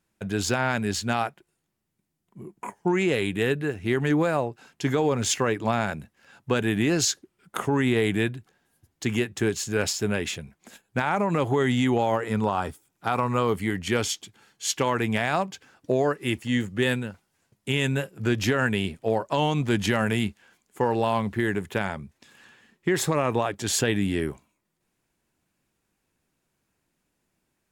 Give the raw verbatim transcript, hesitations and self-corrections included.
A design is not created, hear me well, to go in a straight line, but it is created to get to its destination. Now, I don't know where you are in life. I don't know if you're just starting out or if you've been in the journey or on the journey for a long period of time. Here's what I'd like to say to you.